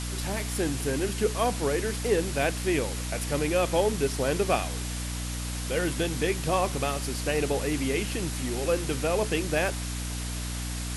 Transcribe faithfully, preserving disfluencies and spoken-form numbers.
tax incentives to operators in that field. That's coming up on This Land of Ours. There's been big talk about sustainable aviation fuel and developing that